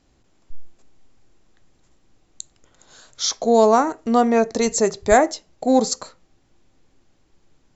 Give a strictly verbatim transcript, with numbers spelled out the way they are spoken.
школа номер тридцать пять курск